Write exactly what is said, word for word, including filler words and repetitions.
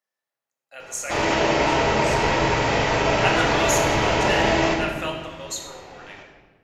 at the second one. At the most content, that felt the most rewarding.